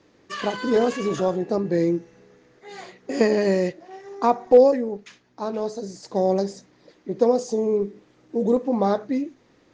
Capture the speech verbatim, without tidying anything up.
para crianças e jovens também. É, apoio às nossas escolas. Então, assim, o Grupo M A P